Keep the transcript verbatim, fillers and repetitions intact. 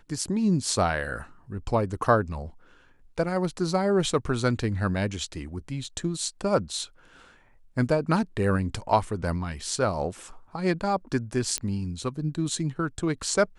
"This means, sire," replied the cardinal, "that I was desirous of presenting Her Majesty with these two studs, and that not daring to offer them myself, I adopted this means of inducing her to accept